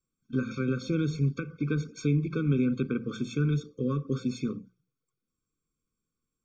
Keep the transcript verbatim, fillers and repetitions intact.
Las relaciones sintácticas se indican mediante preposiciones o aposición.